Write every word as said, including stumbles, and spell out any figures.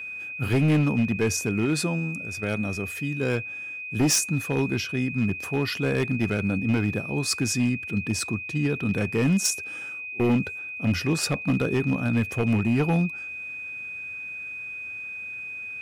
ringen um die beste Lösung. Es werden also viele Listen vollgeschrieben mit Vorschlägen, die werden dann immer wieder ausgesiebt und diskutiert und ergänzt. Und am Schluss hat man da irgendwo eine Formulierung.